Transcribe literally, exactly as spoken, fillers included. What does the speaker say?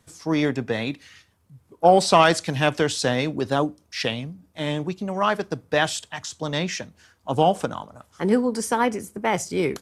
freer debate. All sides can have their say without shame, and we can arrive at the best explanation of all phenomena. And who will decide it's the best? You?